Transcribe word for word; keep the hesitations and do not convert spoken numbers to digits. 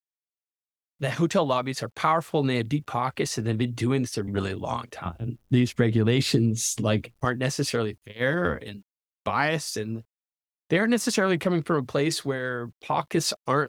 the hotel lobbies are powerful and they have deep pockets, and they've been doing this a really long time. These regulations like aren't necessarily fair and biased, and they aren't necessarily coming from a place where pockets aren't